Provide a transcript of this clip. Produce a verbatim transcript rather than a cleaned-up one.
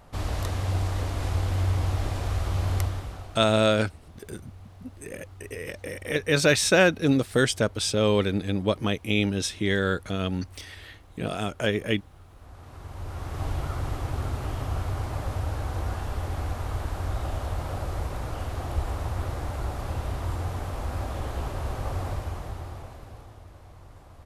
Uh, as I said in the first episode, and, and what my aim is here, um, you know, I, I